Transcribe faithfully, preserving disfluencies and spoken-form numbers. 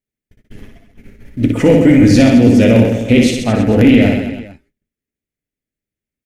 The crow green resembles that of H. arborea.